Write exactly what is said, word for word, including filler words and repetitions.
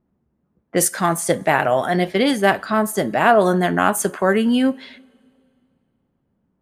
this constant battle. And if it is that constant battle and they're not supporting you,